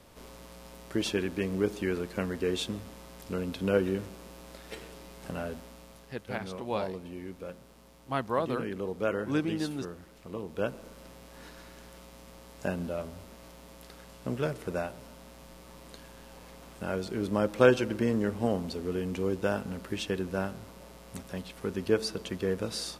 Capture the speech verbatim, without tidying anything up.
appreciated being with you as a congregation, learning to know you. And I had passed know away. All of you, but my brother, I do know you a little better, living at least in the... for a little bit. And um, I'm glad for that. I was, it was my pleasure to be in your homes. I really enjoyed that and appreciated that. And thank you for the gifts that you gave us.